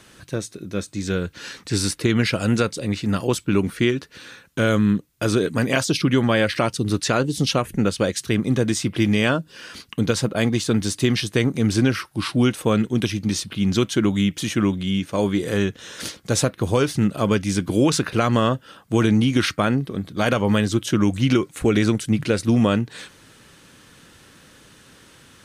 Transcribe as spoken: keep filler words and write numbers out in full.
hast, dass diese, der systemische Ansatz eigentlich in der Ausbildung fehlt. Ähm, also mein erstes Studium war ja Staats- und Sozialwissenschaften, das war extrem interdisziplinär und das hat eigentlich so ein systemisches Denken im Sinne geschult von unterschiedlichen Disziplinen, Soziologie, Psychologie, V W L. Das hat geholfen, aber diese große Klammer wurde nie gespannt und leider war meine Soziologie-Vorlesung zu Niklas Luhmann